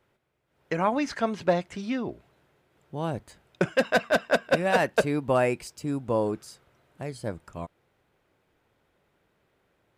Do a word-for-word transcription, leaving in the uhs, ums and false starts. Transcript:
It always comes back to you. What? You got two bikes, two boats. I just have a car.